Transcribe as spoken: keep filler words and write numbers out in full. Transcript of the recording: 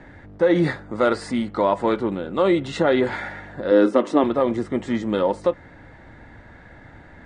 tej wersji koła fortuny. No i dzisiaj e, zaczynamy tam, gdzie skończyliśmy ostatnio.